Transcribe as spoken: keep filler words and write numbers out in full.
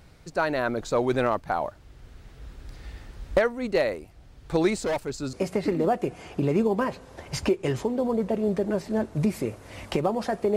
These dynamics are within our power. Every day, police officers... Este es el debate. Y le digo más, es que el Fondo Monetario Internacional dice que vamos a tener